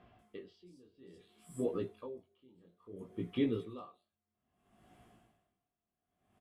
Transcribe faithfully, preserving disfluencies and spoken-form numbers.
It seemed as if what they told King had caused beginner's luck.